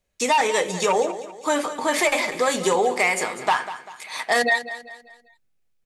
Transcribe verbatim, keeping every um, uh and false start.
提到一个油会会费很多油该怎么办？呃，